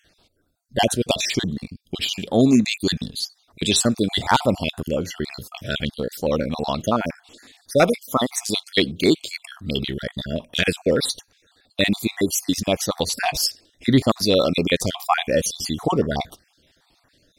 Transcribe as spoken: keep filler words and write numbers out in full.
That's what that should mean, which should only be good news, which is something we haven't had the luxury of having here in Florida in a long time. So I think Franks is a great gatekeeper, maybe right now, at his worst. And if he makes these next level steps, he becomes a maybe a top five S E C quarterback.